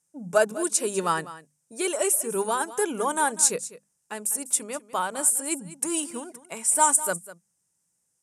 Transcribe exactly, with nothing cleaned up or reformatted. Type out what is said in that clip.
بدبو چھےٚ یوان ییٚلہ أسۍ رُوان تہٕ لونان چھ، امہ سۭتۍ چھ مےٚ پانس سۭتۍ دٕے ہُنٛد احساس سپدان۔